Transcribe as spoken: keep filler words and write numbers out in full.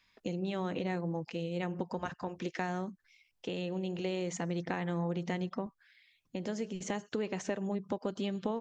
el mío era como que era un poco más complicado que un inglés americano o británico. Entonces quizás tuve que hacer muy poco tiempo